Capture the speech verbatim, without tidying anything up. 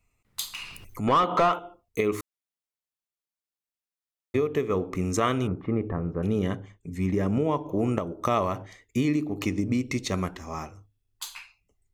Mwaka elfu vyote vya upinzani nchini Tanzania viliamua kuunda Ukawa ili kukidhibiti chama tawala.